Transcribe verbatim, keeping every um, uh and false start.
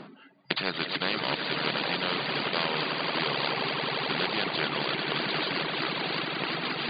It has its name after Valentino Lauro Furioso, the Libyan general and politician.